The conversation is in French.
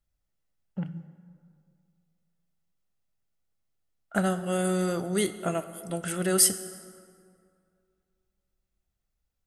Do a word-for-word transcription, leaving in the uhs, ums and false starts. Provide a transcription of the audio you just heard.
Alors, euh, oui, alors, donc je voulais aussi.